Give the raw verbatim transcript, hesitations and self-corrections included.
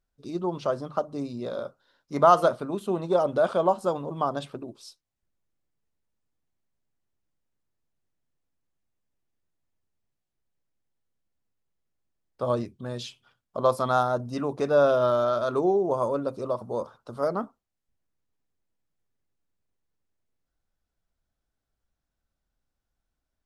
ايده ومش عايزين حد ي- يبعزق فلوسه ونيجي عند اخر لحظة ونقول معناش فلوس. طيب ماشي. خلاص انا هديله كده الو وهقول لك ايه الاخبار، اتفقنا.